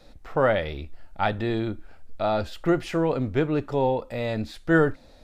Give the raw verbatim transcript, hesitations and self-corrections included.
pray. I do uh, scriptural and biblical and spiritual